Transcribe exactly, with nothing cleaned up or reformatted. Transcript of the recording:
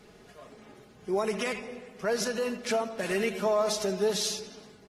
You want to get President Trump at any cost, and this